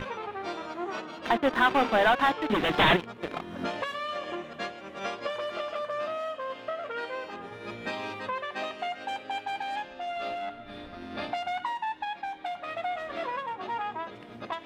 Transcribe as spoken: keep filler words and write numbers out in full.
还是他会回到他自己的家里去了？